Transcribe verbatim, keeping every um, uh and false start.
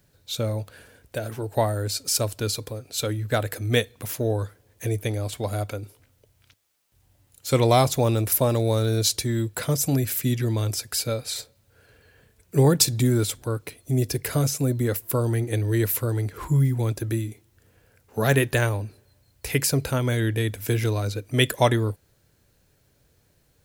So that requires self-discipline. So you've got to commit before anything else will happen. So the last one and the final one is to constantly feed your mind success. In order to do this work, you need to constantly be affirming and reaffirming who you want to be. Write it down. Take some time out of your day to visualize it. Make audio